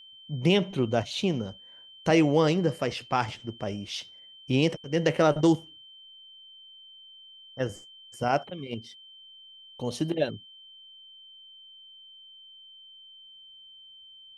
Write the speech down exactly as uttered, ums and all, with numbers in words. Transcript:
dentro da China, Taiwan ainda faz parte do país. E entra dentro daquela doutrina. Exatamente. Considerando.